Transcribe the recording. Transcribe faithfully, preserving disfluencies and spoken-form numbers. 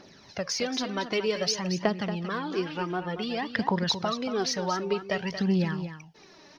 Accions en matèria de sanitat animal i ramaderia que corresponguin al seu àmbit territorial.